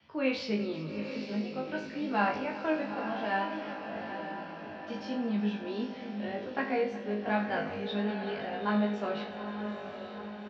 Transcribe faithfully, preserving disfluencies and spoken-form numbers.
Opiekujesz się nim, jesteś dla niego troskliwa i jakkolwiek to może, e, dziecinnie brzmi, e, to taka jest prawda. No jeżeli, e, mamy coś